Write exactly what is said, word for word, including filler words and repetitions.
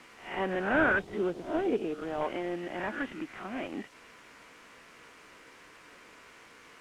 And the nurse, who was assigned to Gabriel, in an effort to be kind,